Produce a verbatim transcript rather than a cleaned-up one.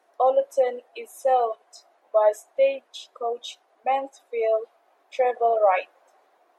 Ollerton is served by Stagecoach Mansfield Travel Wright.